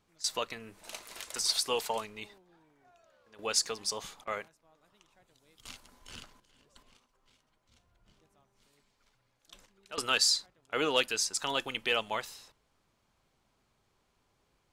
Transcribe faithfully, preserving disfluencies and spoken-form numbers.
This fucking this slow falling knee. And then West kills himself. Alright. That was nice. I really like this. It's kind of like when you bait on Marth.